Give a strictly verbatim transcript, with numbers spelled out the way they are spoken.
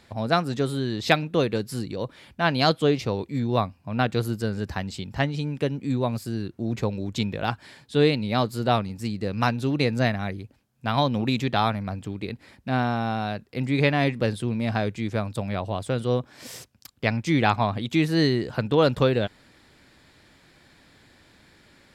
哦，这样子就是相对的自由。那你要追求欲望，哦，那就是真的是贪心，贪心跟欲望是无穷无尽的啦。所以你要知道你自己的满足点在哪里，然后努力去达到你满足点。那 M G K 那一本书里面还有一句非常重要的话，虽然说两句啦哈，一句是很多人推的。